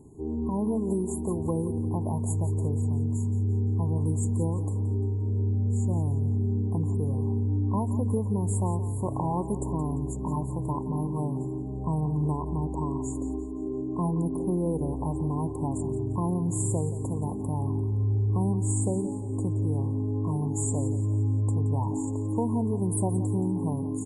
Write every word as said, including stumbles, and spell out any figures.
I release the weight of expectations. I release guilt, shame, and fear. I forgive myself for all the times I forgot my worth. I am not my past. I am the creator of my present. I am safe to let go. I am safe to heal. I am safe to rest. four hundred seventeen hertz.